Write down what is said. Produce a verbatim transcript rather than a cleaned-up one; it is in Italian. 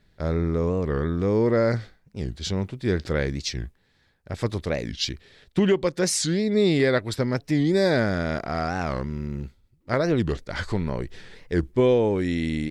Allora, allora, niente, sono tutti del tredici. Ha fatto tredici. Tullio Patassini era questa mattina a, a Radio Libertà con noi. E poi